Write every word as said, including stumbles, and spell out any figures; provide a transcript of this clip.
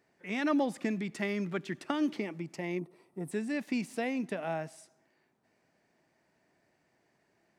Animals can be tamed, but your tongue can't be tamed. It's as if he's saying to us,